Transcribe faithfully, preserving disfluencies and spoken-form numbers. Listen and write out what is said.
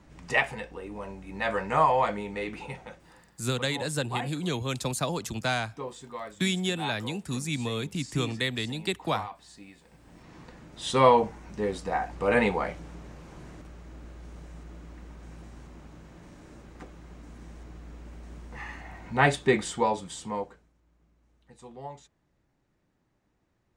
definitely when you never know. I mean, maybe. Giờ đây đã dần hiện hữu nhiều hơn trong xã hội chúng ta. Tuy nhiên là những thứ gì mới thì thường đem đến những kết quả. So, there's that. But anyway. Nice big swells of smoke. It's a long